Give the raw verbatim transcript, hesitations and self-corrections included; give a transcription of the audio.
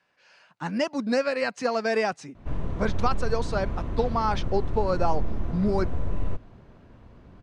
A nebuď neveriaci, ale veriaci. Verš dvadsaťosem, a Tomáš odpovedal, môj